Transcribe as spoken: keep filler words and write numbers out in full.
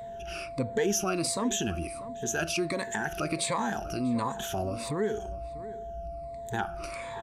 The baseline assumption of you is that you're going to act like a child and not follow through. Now,